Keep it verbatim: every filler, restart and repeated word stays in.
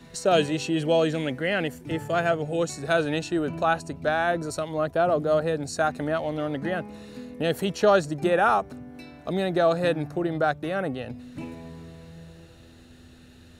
those issues while he's on the ground. If, if I have a horse that has an issue with plastic bags or something like that, I'll go ahead and sack him out when they're on the ground. Now, if he tries to get up, I'm going to go ahead and put him back down again.